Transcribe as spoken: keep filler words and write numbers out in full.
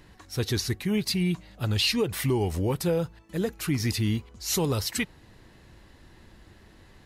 such as security, an assured flow of water, electricity, solar street